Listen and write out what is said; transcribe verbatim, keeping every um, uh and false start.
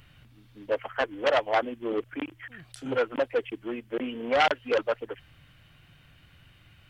د فقط زر افغانۍ به ورکړي څومره ځمکه چې دوی دوی نیاز دي البته د